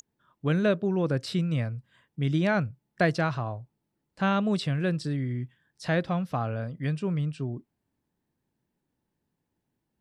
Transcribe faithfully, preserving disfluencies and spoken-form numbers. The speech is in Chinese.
文勒部落的青年米利安戴家豪，他目前任职于财团法人原住民族